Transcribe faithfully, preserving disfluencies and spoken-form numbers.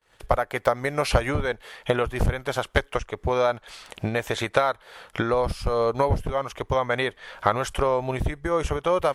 para que también nos ayuden en los diferentes aspectos que puedan necesitar los uh, nuevos ciudadanos que puedan venir a nuestro municipio y sobre todo también